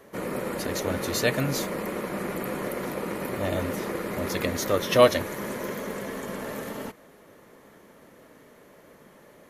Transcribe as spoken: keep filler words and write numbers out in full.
Takes one or two seconds, and once again starts charging.